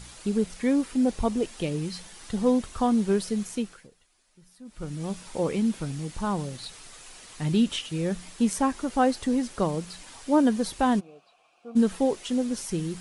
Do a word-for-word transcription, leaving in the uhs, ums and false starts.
he withdrew from the public gaze to hold converse in secret with supernal or infernal powers, and each year he sacrificed to his gods one of the Spaniards whom the fortune of the sea